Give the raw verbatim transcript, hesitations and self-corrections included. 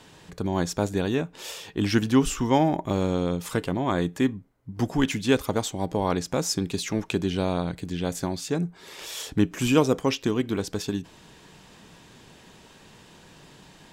exactement un espace derrière. Et le jeu vidéo, souvent, euh, fréquemment, a été beaucoup étudié à travers son rapport à l'espace. C'est une question qui est déjà, qui est déjà assez ancienne. Mais plusieurs approches théoriques de la spatialité